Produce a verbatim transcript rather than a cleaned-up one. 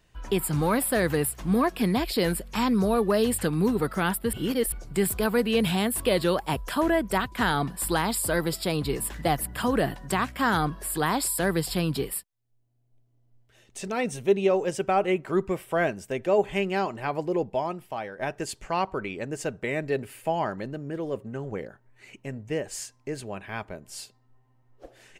It's more service, more connections, and more ways to move across the cities. Discover the enhanced schedule at coda.com slash service changes. That's coda.com slash service changes. Tonight's video is about a group of friends. They go hang out and have a little bonfire at this property and this abandoned farm in the middle of nowhere. And this is what happens.